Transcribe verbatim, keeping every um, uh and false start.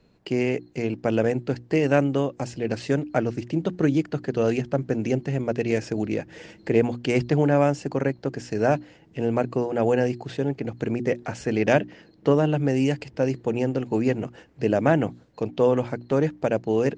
que el Parlamento esté dando aceleración a los distintos proyectos que todavía están pendientes en materia de seguridad. Creemos que este es un avance correcto que se da en el marco de una buena discusión en que nos permite acelerar todas las medidas que está disponiendo el gobierno de la mano con todos los actores para poder